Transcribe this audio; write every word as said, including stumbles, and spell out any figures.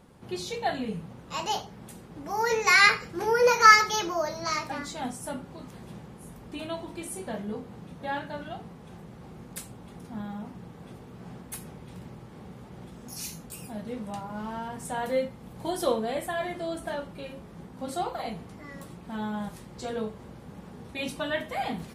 किससे कर ली? अरे बोलना, मुंह लगा के बोलना था। अच्छा, सब कुछ तीनों को किससे कर लो? प्यार कर लो। हाँ, अरे वाह, सारे खुश हो गए, सारे दोस्त आपके खुश हो गए। हाँ, हाँ चलो पेज पलटते हैं।